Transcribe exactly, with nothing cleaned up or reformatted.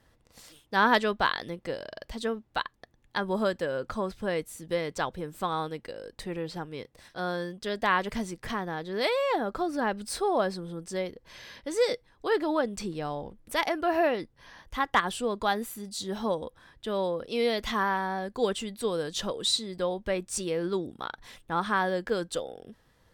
然后他就把那个他就把安伯赫的 cosplay 慈悲的照片放到那个 Twitter 上面，嗯，就是大家就开始看啊，就是哎、欸、cos 还不错啊，什么什么之类的。可是我有个问题哦，在 Amber Heard 他打输了官司之后，就因为他过去做的丑事都被揭露嘛，然后他的各种